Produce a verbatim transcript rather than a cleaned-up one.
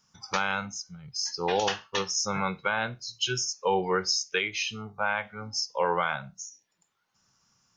Vans may still offer some advantages over station wagons or vans.